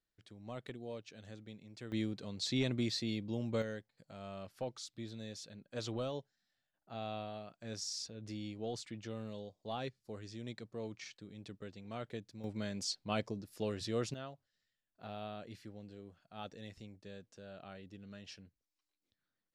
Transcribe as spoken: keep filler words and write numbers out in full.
to MarketWatch and has been interviewed on C N B C, Bloomberg, uh, Fox Business, and as well uh, as the Wall Street Journal Live for his unique approach to interpreting market movements. Michael, the floor is yours now. Uh, if you want to add anything that uh, I didn't mention.